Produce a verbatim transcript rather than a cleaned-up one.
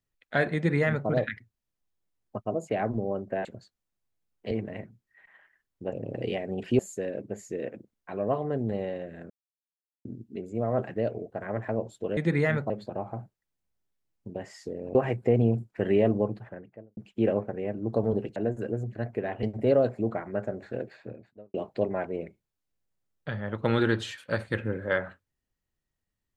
قدر ما يعمل كل خلاص، حاجه. ما خلاص يا عم، هو انت بس ايه ما يعني يعني في بس, بس على الرغم ان بنزيما عمل اداء وكان عامل حاجه اسطوريه قدر يعمل بصراحه، بس واحد تاني في الريال برضه، احنا هنتكلم كتير قوي في الريال، لوكا مودريتش. لازم لازم تركز عليه. انت ايه رايك في لوكا عامه في في في دوري الابطال مع الريال؟ آه لوكا مودريتش في اخر آه